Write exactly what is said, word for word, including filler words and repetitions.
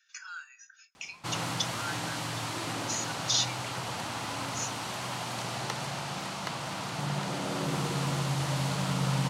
Cove, King George Island, Sunshine Islands.